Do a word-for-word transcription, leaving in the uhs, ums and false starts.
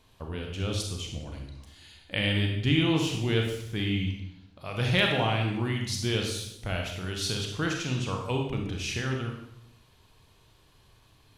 I read just this morning. And it deals with the, uh, the headline reads this, Pastor. It says, Christians are open to share their